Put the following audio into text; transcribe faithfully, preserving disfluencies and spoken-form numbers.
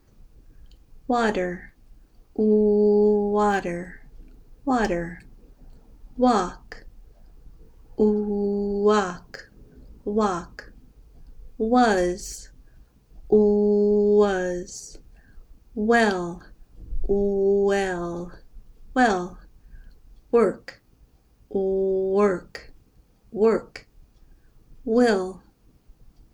water, water, water. Walk, walk, walk. Was, was. Well, well, well. Work, work, work. Will,